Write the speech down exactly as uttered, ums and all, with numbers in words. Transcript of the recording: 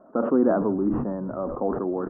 especially the evolution of culture wars